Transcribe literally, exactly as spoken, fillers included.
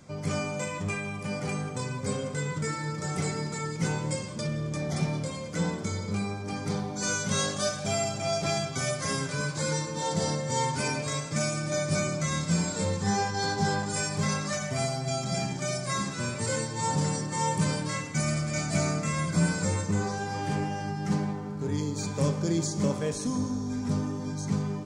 Cristo Jesús,